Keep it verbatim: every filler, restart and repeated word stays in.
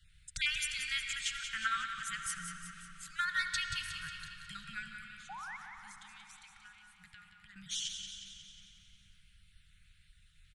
Taste in literature and art possesses some unanticipated normal graces, his domestic life without blemish.